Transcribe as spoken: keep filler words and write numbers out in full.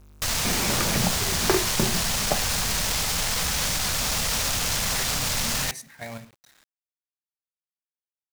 حيوان